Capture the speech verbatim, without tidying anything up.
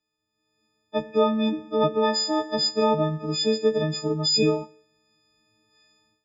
Actualment, la plaça es troba en procés de transformació.